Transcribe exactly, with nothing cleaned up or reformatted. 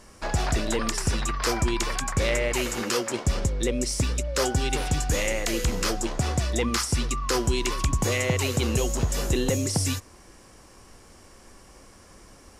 Then let me see you throw it if you bad and you know it. Let me see you throw it if you bad and you know it. Let me see you throw it if you bad and you know it. Then let me see.